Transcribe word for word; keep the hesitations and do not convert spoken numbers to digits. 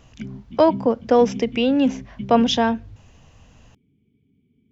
okko толстый пенис бомжа